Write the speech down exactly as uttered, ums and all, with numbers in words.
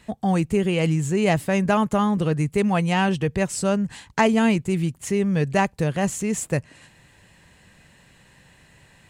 ont été réalisés afin d'entendre des témoignages de personnes ayant été victimes d'actes racistes.